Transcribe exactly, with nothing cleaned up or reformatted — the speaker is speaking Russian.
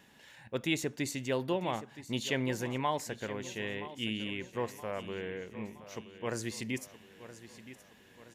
Вот если бы ты сидел дома, вот ты ничем не занимался, короче, и просто бы, ну, чтобы развеселиться,